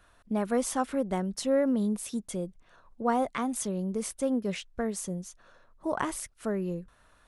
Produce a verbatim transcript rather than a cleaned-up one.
Never suffer them to remain seated while answering distinguished persons who ask for you.